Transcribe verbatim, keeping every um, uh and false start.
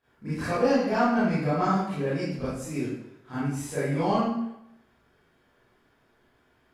מתחבר גם למגמה הכללית בציר, הניסיון